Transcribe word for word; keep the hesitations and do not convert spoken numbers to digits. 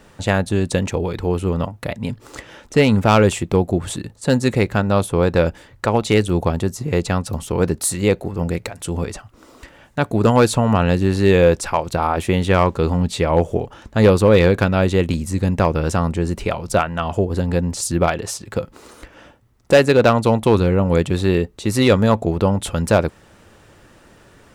现在就是征求委托书的那种概念，这引发了许多故事，甚至可以看到所谓的高阶主管就直接将这种所谓的职业股东给赶出会场。那股东会充满了就是吵杂、喧嚣、隔空交火，那有时候也会看到一些理智跟道德上就是挑战，然后获胜跟失败的时刻。在这个当中，作者认为就是其实有没有股东存在的